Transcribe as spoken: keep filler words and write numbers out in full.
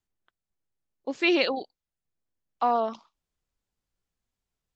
وفيه و... اه